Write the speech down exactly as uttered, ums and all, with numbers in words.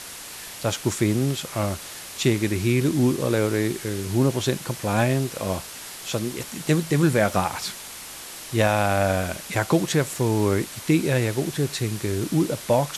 der skulle findes, og tjekke det hele ud og lave det hundrede procent compliant, og sådan, ja, det, det vil være rart. Jeg, jeg er god til at få idéer, jeg er god til at tænke ud af boks,